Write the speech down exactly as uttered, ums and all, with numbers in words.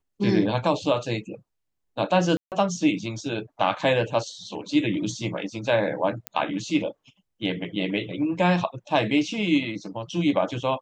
对对，他告诉他这一点啊，但是当时已经是打开了他手机的游戏嘛，已经在玩打游戏了，也没也没应该好，他也没去怎么注意吧，就说